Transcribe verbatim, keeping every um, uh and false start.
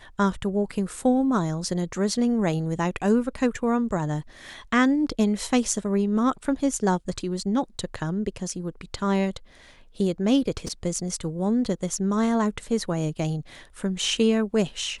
after walking four miles in a drizzling rain without overcoat or umbrella, and in face of a remark from his love that he was not to come because he would be tired, he had made it his business to wander this mile out of his way again from sheer wish,